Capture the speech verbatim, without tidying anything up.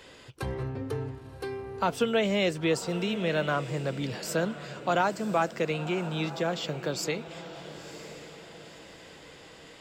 आप सुन रहे हैं एस बी एस हिंदी। मेरा नाम है नबील हसन और आज हम बात करेंगे नीरजा शंकर से।